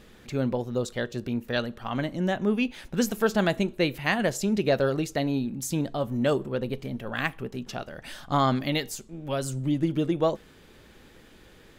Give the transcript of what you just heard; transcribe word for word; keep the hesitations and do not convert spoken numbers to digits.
too, and both of those characters being fairly prominent in that movie. But this is the first time I think they've had a scene together, at least any scene of note, where they get to interact with each other. Um, and it was really, really well